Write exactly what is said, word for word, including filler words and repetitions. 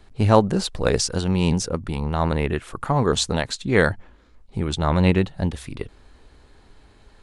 He held this place as a means of being nominated for Congress the next year. He was nominated and defeated.